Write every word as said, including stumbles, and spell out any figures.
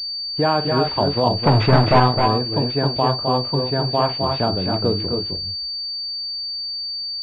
鸭子草状凤仙花为凤仙花科凤仙花属下的一个种。